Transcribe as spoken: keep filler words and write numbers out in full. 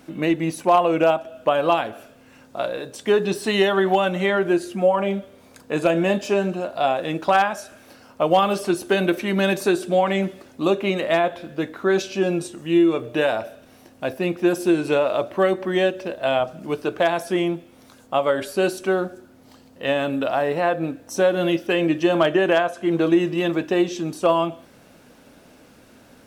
may be swallowed up by life. Uh, it's good to see everyone here this morning. As I mentioned uh, in class, I want us to spend a few minutes this morning looking at the Christian's view of death. I think this is uh, appropriate uh, with the passing of our sister. And I hadn't said anything to Jim. I did ask him to lead the invitation song.